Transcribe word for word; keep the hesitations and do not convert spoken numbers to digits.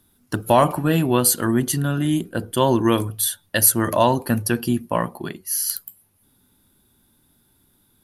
The parkway was originally a toll road, as were all Kentucky parkways.